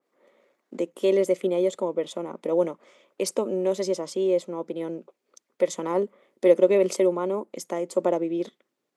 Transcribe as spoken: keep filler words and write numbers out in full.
de qué les define a ellos como persona. Pero bueno, esto no sé si es así, es una opinión personal, pero creo que el ser humano está hecho para vivir